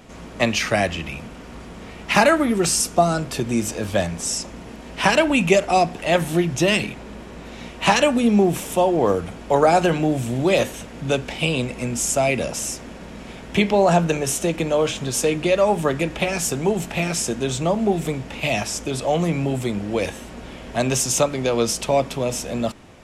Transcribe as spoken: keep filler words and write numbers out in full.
and tragedy. How do we respond to these events? How do we get up every day? How do we move forward, or rather move with, the pain inside us? People have the mistaken notion to say, get over it, get past it, move past it. There's no moving past, there's only moving with. And this is something that was taught to us in the